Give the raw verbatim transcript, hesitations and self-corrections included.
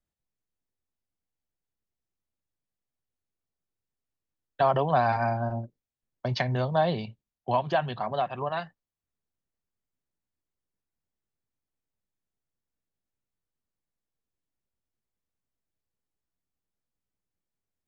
Đó đúng là bánh tráng nướng đấy. Ủa ông chưa ăn mì Quảng bao giờ thật luôn á?